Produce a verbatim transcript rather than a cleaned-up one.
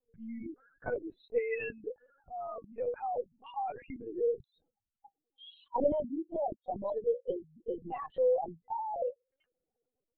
you kind of withstand, um, you know, how hot or humid it is? I mean, I do feel like somewhat of it is, is natural. I'm, I,